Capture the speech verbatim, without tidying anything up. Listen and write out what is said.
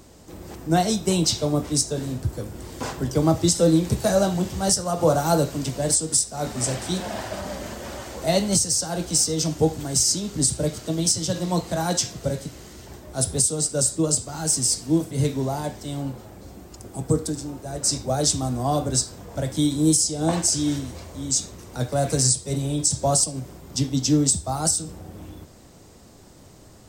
não é idêntica a uma pista olímpica, porque uma pista olímpica ela é muito mais elaborada, com diversos obstáculos. Aqui é necessário que seja um pouco mais simples para que também seja democrático, para que as pessoas das duas bases, Goofy e regular, tenham oportunidades iguais de manobras, para que iniciantes e, e atletas experientes possam dividir o espaço.